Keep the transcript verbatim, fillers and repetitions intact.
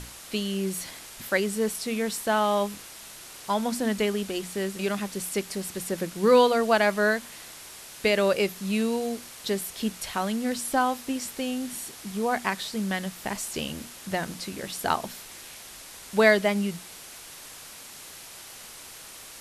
these phrases to yourself almost on a daily basis. You don't have to stick to a specific rule or whatever. Pero if you just keep telling yourself these things, you are actually manifesting them to yourself. Where then you